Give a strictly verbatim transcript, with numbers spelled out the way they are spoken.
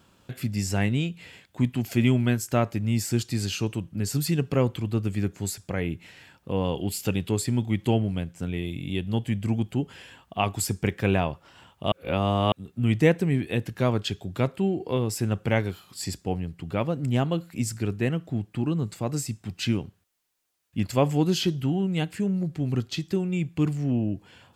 някакви дизайни, които в един момент стават едни и същи, защото не съм си направил труда да видя какво се прави а, отстрани. Тоест има го и този момент, нали, и едното и другото, ако се прекалява. А, а, но идеята ми е такава, че когато а, се напрягах, си спомням тогава, нямах изградена култура на това да си почивам. И това водеше до някакви умопомрачителни първо